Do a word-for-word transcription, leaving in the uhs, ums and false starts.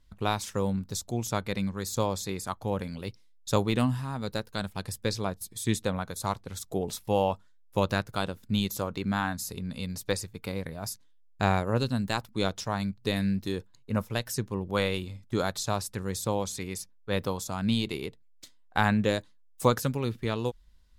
classroom, the schools are getting resources accordingly. So we don't have a, that kind of like a specialized system like a charter schools for for that kind of needs or demands in, in specific areas. Uh, rather than that, we are trying then to, in a flexible way, to adjust the resources where those are needed. And uh, for example, if we are looking